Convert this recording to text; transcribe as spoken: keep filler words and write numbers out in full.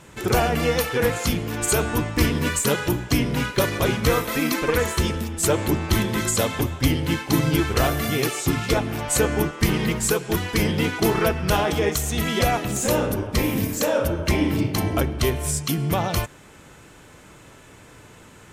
Тране красив, собутыльник, собутыльника поймет и простит. Собутыльник, собутыльнику не враг, не судья. Собутыльник, собутыльнику родная семья. Собутыльник, собутыльнику отец и мать.